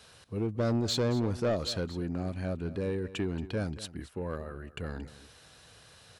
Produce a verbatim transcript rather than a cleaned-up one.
would have been the same with us had we not had a day or two intense before our return.